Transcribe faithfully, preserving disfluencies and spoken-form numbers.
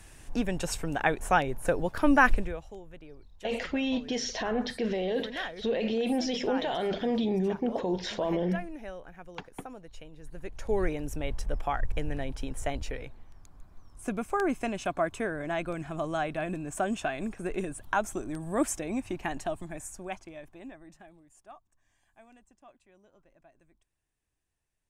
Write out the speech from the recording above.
even just from the outside. So we'll come back and do a whole video. Äquidistant gewählt, so ergeben sich unter anderem die Newton-Cotes-Formeln. Downhill and have a look at some of the changes the Victorians made to the park in the nineteenth century. So before we finish up our tour and I go and have a lie down in the sunshine, because it is absolutely roasting, if you can't tell from how sweaty I've been every time we've stopped, I wanted to talk to you a little bit about the Victorian.